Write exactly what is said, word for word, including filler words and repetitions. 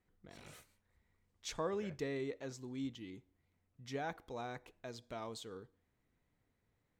mana. Charlie okay. Day as Luigi, Jack Black as Bowser,